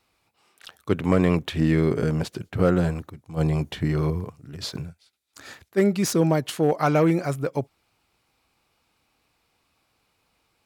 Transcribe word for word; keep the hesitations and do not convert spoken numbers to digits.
Good morning to you, uh, Mister Twala, and good morning to your listeners. Thank you so much for allowing us the opportunity